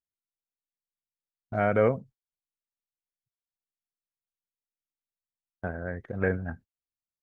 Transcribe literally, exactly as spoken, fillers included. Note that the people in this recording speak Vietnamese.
Ờ, đúng. Trời ơi, cận lên à.